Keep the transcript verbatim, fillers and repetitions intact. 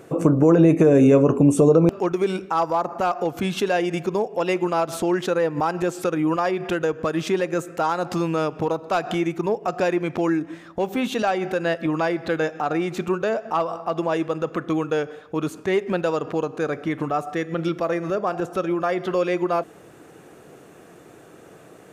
ഫുട്ബോളിലേക്ക് ഏവർക്കും സ്വാഗതം. ഒടുവിൽ ആ വാർത്ത ഒഫീഷ്യലായിരിക്കുന്നു. ഒലെ ഗുണാർ സോൾഷറെ മാഞ്ചസ്റ്റർ യുണൈറ്റഡ് പരിശീലക സ്ഥാനത്തു നിന്ന് പുറത്താക്കിയിരിക്കുന്നു. അക്കാര്യം ഇപ്പോൾ ഒഫീഷ്യലായി തന്നെ യുണൈറ്റഡ് അറിയിച്ചിട്ടുണ്ട്. അതുമായി ബന്ധപ്പെട്ടുകൊണ്ട് ഒരു സ്റ്റേറ്റ്മെന്റ് അവർ പുറത്തിറക്കിയിട്ടുണ്ട്. ആ സ്റ്റേറ്റ്മെന്റിൽ പറയുന്നത് മാഞ്ചസ്റ്റർ യുണൈറ്റഡ് ഒലെ ഗുണാർ